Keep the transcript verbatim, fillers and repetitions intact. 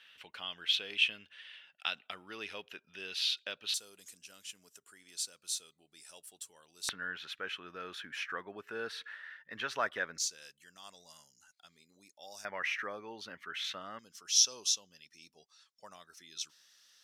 conversation. I, I really hope that this episode, in conjunction with the previous episode, will be helpful to our listeners, especially those who struggle with this. And just like Evan said, you're not alone. I mean, we all have our struggles, and for some, and for so, so many people, pornography is